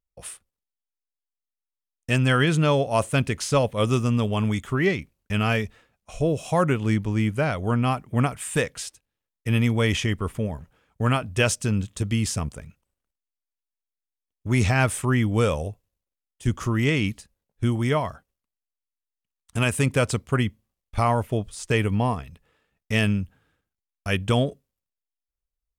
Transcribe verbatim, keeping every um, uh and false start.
And there is no authentic self other than the one we create. And I wholeheartedly believe that. We're not, we're not fixed in any way, shape, or form. We're not destined to be something. We have free will to create who we are. And I think that's a pretty powerful state of mind. And I don't